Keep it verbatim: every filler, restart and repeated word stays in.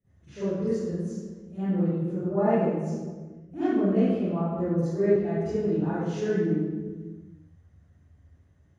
short distance, and waited for the wagons. And when they came up, there was great activity, I assure you.